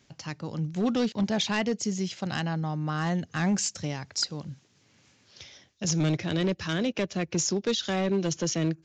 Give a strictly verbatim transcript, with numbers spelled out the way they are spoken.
Attacke und wodurch unterscheidet sie sich von einer normalen Angstreaktion? Also man kann eine Panikattacke so beschreiben, dass das ein